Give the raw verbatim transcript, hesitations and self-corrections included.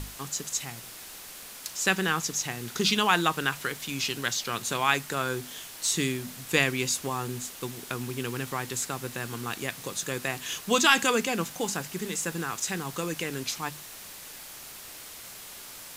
out of ten. seven out of ten. Because you know I love an Afrofusion restaurant, so I go to various ones. The, um, you know, whenever I discover them, I'm like, yep, got to go there. Would I go again? Of course, I've given it seven out of ten. I'll go again and try